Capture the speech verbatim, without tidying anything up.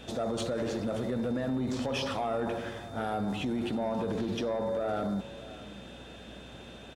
Established fairly significant, and then we pushed hard. Um, Hughie came on, did a good job. Um,